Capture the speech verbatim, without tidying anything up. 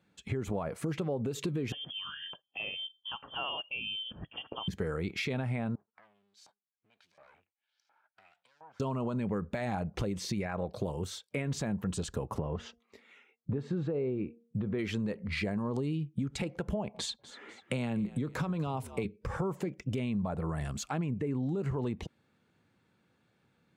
Here's why. First of all, this division, Shanahan, Arizona, when they were bad, played Seattle close and San Francisco close. This is a division that generally you take the points. And you're coming off a perfect game by the Rams. I mean, they literally played